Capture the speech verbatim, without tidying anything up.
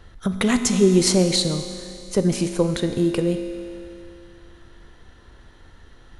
"I'm glad to hear you say so," said Missus Thornton eagerly.